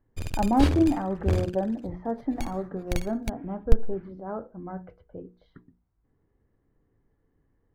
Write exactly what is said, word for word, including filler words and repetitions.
A marking algorithm is such an algorithm that never pages out a marked page.